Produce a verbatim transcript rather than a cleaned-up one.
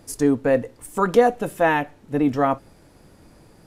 stupid. Forget the fact that he dropped